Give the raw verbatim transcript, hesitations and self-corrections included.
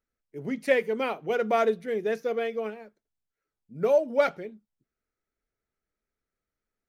If we take him out, what about his dreams? That stuff ain't going to happen. No weapon